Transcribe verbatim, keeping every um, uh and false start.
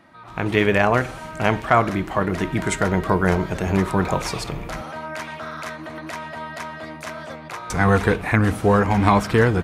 I'm David Allard. I'm proud to be part of the e-prescribing program at the Henry Ford Health System. I work at Henry Ford Home Health Care.